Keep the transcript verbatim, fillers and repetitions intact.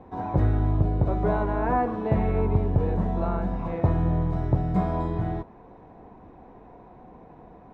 A brown-eyed lady with blonde hair.